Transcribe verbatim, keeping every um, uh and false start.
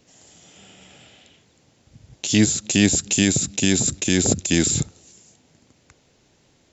кис кис кис кис кис кис